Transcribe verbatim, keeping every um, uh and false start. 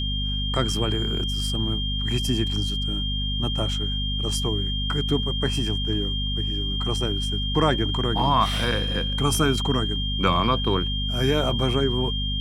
Как звали эту самую похитительницу-то Наташи Ростовой? Кто похитил-то ее? Похитил ее? Красавец. Курагин, Курагин. А, э, э. Красавец Курагин. Да, Анатоль. А я обожаю его